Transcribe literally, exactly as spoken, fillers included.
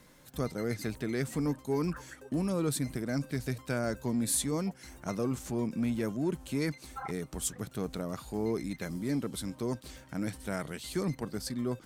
a través del teléfono con uno de los integrantes de esta comisión, Adolfo Millabur, que eh, por supuesto trabajó y también representó a nuestra región, por decirlo